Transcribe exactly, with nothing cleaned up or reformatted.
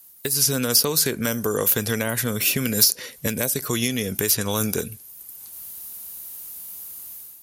It is an associate member of International Humanist and Ethical Union based in London.